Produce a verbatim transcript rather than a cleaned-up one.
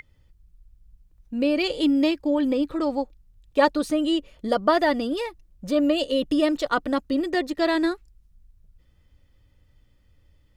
मेरे इन्ने कोल नेईं खड़ोवो! क्या तुसें गी लब्भा दा नेईं ऐ जे में ए टी ऐम्म च अपना पिन दर्ज करा ना आं?